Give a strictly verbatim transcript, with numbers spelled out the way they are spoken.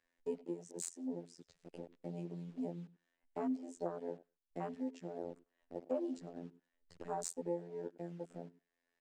It is a similar certificate enabling him and his daughter and her child at any time to pass the barrier and the front